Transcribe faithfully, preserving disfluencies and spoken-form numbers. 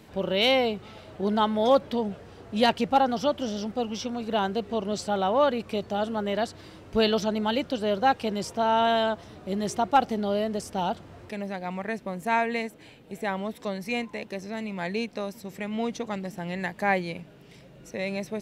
Correr, una moto, y aquí para nosotros es un perjuicio muy grande por nuestra labor y que de todas maneras pues los animalitos de verdad que en esta, en esta parte no deben de estar. Que nos hagamos responsables y seamos conscientes que esos animalitos sufren mucho cuando están en la calle, se ven expuestos